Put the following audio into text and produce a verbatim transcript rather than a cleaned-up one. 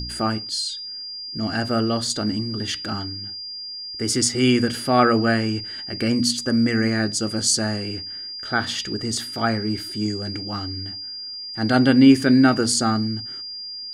fights, nor ever lost an English gun. This is he that far away, against the myriads of Assaye, clashed with his fiery few and won. And underneath another sun,